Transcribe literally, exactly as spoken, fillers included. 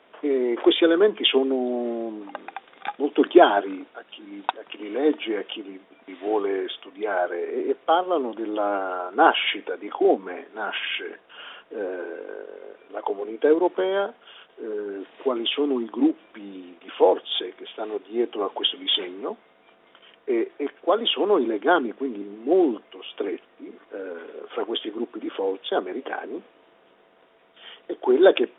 E questi elementi sono molto chiari a chi, a chi li legge e a chi li, li vuole studiare e, e parlano della nascita, di come nasce eh, la Comunità Europea, eh, quali sono i gruppi di forze che stanno dietro a questo disegno e, e quali sono i legami quindi molto stretti eh, fra questi gruppi di forze americani e quella che